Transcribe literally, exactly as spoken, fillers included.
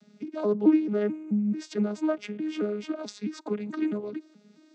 Alebo iné, ste naznačili, že, že asi skôr inklinovali.